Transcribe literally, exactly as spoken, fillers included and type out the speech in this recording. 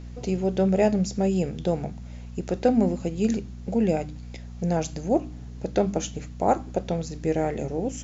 его дом рядом с моим домом. И потом мы выходили гулять в наш двор, потом пошли в парк, потом забирали Русу.